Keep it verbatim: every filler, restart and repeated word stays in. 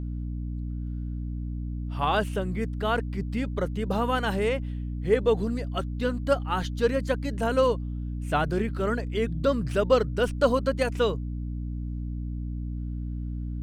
हा संगीतकार किती प्रतिभावान आहे हे बघून मी अत्यंत आश्चर्यचकित झालो. सादरीकरण एकदम जबरदस्त होतं त्याचं.